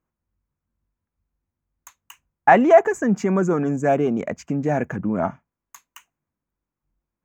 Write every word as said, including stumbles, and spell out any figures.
Ali ya kasance mazaunin Zaria ne a cikin Jihar Kaduna.